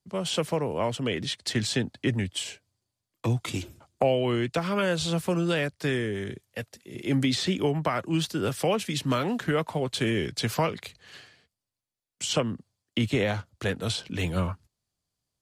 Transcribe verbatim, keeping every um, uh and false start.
så får du automatisk tilsendt et nyt. Okay. Og øh, der har man altså så fundet ud af, at, øh, at M V C åbenbart udsteder forholdsvis mange kørekort til, til folk, som ikke er blandt os længere.